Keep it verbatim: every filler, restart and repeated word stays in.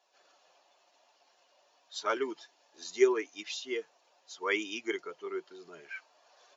салют сделай и все свои игры которые ты знаешь